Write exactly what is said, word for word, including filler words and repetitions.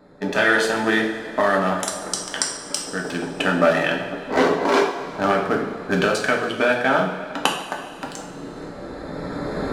The entire assembly far enough for it to turn by hand. Now I put the dust covers back on.